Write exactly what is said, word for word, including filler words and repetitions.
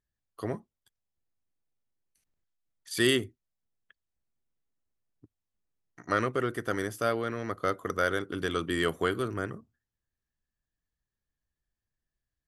¿Cómo? Sí, mano, pero el que también estaba bueno, me acabo de acordar, el el de los videojuegos, mano.